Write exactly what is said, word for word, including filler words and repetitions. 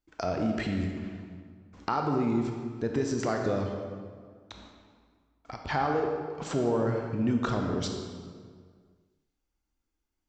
uh, E P. I believe that this is like a a palette for newcomers.